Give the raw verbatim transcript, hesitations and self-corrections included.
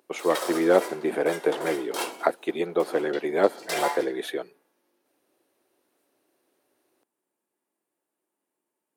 su actividad en diferentes medios, adquiriendo celebridad en la televisión.